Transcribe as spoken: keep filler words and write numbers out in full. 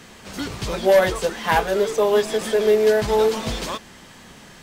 rewards of having a solar system in your home.